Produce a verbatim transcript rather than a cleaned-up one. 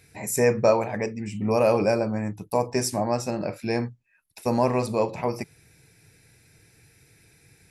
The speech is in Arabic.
حساب بقى والحاجات دي مش بالورقة والقلم، يعني انت بتقعد تسمع مثلا افلام، تتمرس بقى وتحاول